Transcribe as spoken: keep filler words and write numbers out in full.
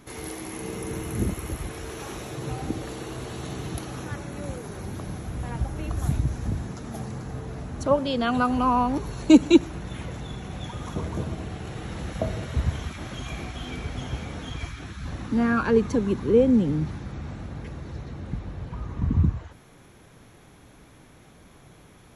โชคดีนะน้องๆNow a little bit raining.